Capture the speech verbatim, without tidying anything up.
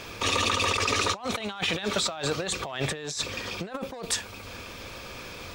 One thing I should emphasize at this point is never put